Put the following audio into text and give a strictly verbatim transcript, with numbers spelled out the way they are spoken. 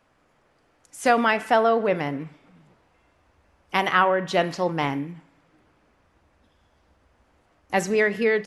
So, my fellow women and our gentle men, as we are here